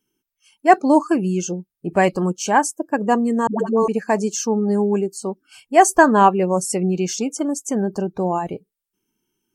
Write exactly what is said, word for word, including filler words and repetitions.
Я плохо вижу, и поэтому часто, когда мне надо было переходить шумную улицу, я останавливался в нерешительности на тротуаре.